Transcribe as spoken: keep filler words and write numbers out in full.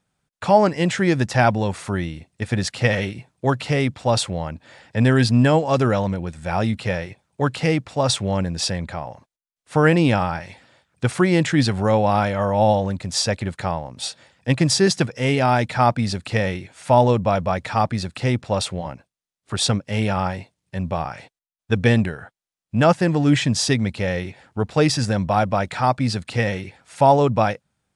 Call an entry of the tableau free if it is k or k plus one, and there is no other element with value k or k plus one in the same column. For any I, the free entries of row I are all in consecutive columns and consist of A I copies of k followed by by copies of k plus one for some A I and by. The Bender Nuth involution sigma k replaces them by by copies of k followed by